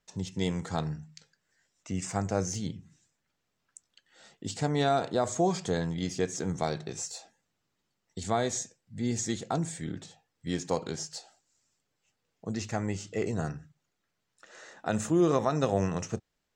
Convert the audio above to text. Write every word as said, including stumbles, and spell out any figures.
nicht nehmen kann. Die Fantasie. Ich kann mir ja vorstellen, wie es jetzt im Wald ist. Ich weiß, wie es sich anfühlt, wie es dort ist. Und ich kann mich erinnern an frühere Wanderungen und Spaziergänge.